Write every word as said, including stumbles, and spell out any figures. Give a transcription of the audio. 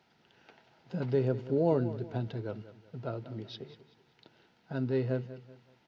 that they have warned the Pentagon about the museum, and they have